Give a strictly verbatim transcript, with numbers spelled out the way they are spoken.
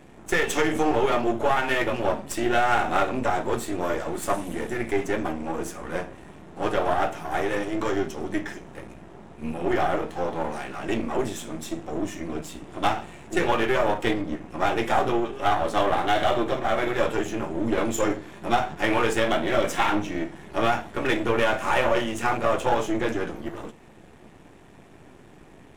即係吹風佬有冇關咧？咁我唔知啦，係嘛？咁但係嗰次我係有心嘅，即係啲記者問我嘅時候咧，我就話阿太咧應該要早啲決定，唔好又喺度拖拖拉拉。你唔係好似上次補選嗰次係嘛？即係我哋都有個經驗係嘛？你搞到阿何秀蘭啊，搞到金泰威嗰啲又退選好樣衰係嘛？係我哋社民連喺度撐住係嘛？咁令到你阿太可以參加個初選，跟住去同葉劉。